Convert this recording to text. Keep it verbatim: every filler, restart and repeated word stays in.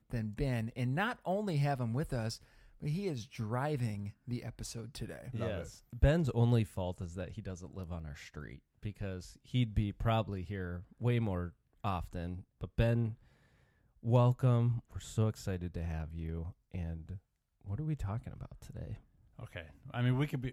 than Ben, and not only have him with us, but he is driving the episode today. Love yes. It. Ben's only fault is that he doesn't live on our street, because he'd be probably here way more often. But Ben, welcome. We're so excited to have you. And what are we talking about today? Okay. I mean, we could be